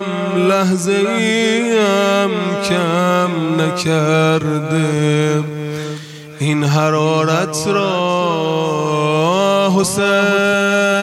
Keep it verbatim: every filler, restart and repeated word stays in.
لحظه ایم کم نکرده این حرارت را حسین.